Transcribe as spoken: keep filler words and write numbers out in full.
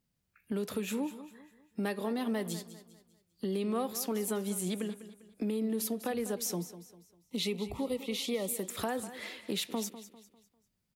L'autre jour, ma grand-mère m'a dit « Les morts sont les invisibles, mais ils ne sont pas les absents ». J'ai beaucoup réfléchi à cette phrase et je pense